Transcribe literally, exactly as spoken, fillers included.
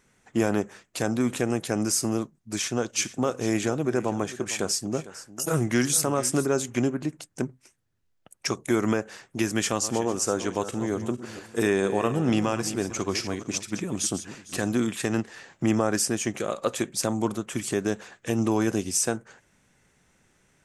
Yani kendi ülkenden kendi sınır dışına çıkma heyecanı bile bambaşka bir şey aslında. Gürcistan'a aslında birazcık günübirlik gittim. Çok görme, gezme şansım olmadı. Sadece Batum'u gördüm. Ee, oranın mimarisi benim çok hoşuma gitmişti, biliyor musun? Kendi ülkenin mimarisine, çünkü atıyorum sen burada Türkiye'de en doğuya da gitsen